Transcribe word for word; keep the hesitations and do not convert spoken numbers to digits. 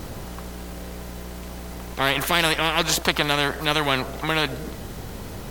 All right, and finally, I'll just pick another another one. I'm gonna